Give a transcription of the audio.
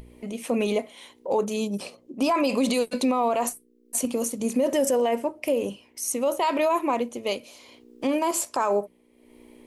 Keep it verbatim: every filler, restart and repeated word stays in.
de família ou de, de amigos de última hora, assim que você diz, meu Deus, eu levo o quê? Se você abrir o armário e tiver um Nescau